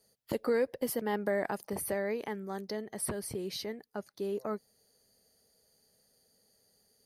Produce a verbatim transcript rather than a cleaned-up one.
The group is a member of the Surrey and London Association of Gay Organisations.